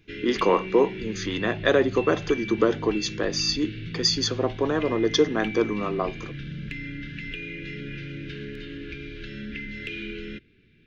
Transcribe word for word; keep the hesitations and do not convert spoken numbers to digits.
Il corpo, infine, era ricoperto di tubercoli spessi che si sovrapponevano leggermente l'uno all'altro.